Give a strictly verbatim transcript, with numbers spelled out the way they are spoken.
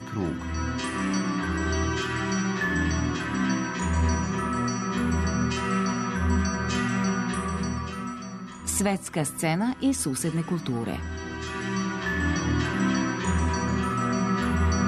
Krug. Svetska scena i susedne kulture.